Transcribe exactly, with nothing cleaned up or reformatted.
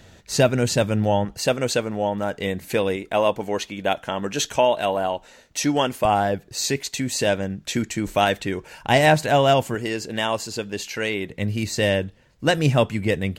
seven oh seven Walnut in Philly, L L Pavorsky dot com, or just call L L, two one five, six two seven, two two five two. I asked L L for his analysis of this trade, and he said, let me help you get an